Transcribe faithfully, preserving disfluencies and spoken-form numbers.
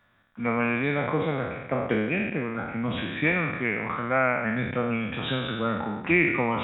la mayoría de las cosas las que están pendientes, las que no se hicieron, que ojalá en esta administración se puedan cumplir, como